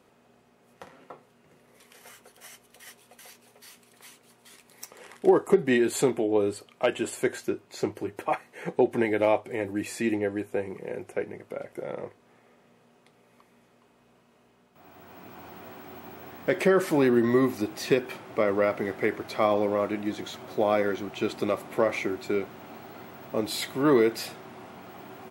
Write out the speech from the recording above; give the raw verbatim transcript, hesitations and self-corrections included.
Or it could be as simple as I just fixed it simply by opening it up and reseating everything and tightening it back down. I carefully removed the tip by wrapping a paper towel around it using some pliers with just enough pressure to unscrew it.